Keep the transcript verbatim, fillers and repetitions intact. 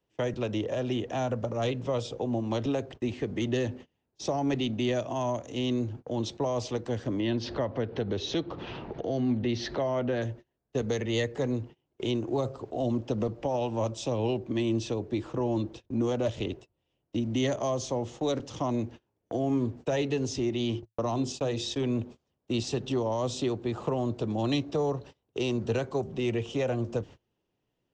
feit dat die L E R bereid was om onmiddellik die gebiede saam met die D A en ons plaaslike gemeenskappe te besoek om die skade te bereken en ook om te bepaal wat se hulp mense op die grond nodig het. Die D A sal voortgaan om tydens hierdie brandseisoen die situasie op die grond te monitor en druk op die regering te